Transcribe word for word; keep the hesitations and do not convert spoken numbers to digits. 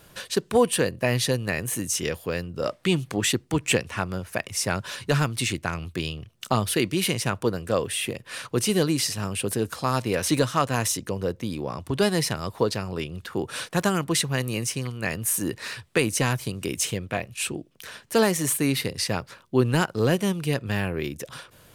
是不准单身男子结婚的，并不是不准他们返乡，要他们继续当兵啊，所以 B 选项不能够选。我记得历史上说，这个 Claudia 是一个好大喜功的帝王，不断的想要扩张领土，他当然不喜欢年轻男子被家庭给牵绊住。再来是 C 选项 would not let them get married，